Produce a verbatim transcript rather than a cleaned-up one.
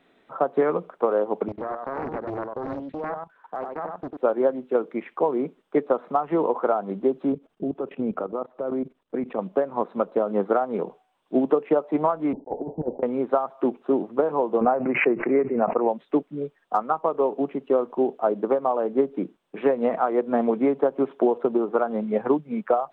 páchateľ, ktorého pripáchal, hľadala polícia, aj zástupca riaditeľky školy, keď sa snažil ochrániť deti, útočníka zastaviť, pričom ten ho smrteľne zranil. Útočiaci mladík po usmrtení zástupcu vbehol do najbližšej triedy na prvom stupni a napadol učiteľku aj dve malé deti. Žene a jednému dieťaťu spôsobil zranenie hrudníka,